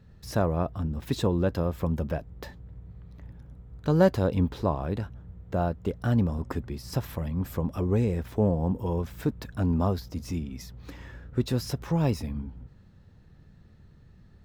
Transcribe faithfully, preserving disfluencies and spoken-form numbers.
Sarah an official letter from the vet. The letter implied that the animal could be suffering from a rare form of foot and mouth disease, which was surprising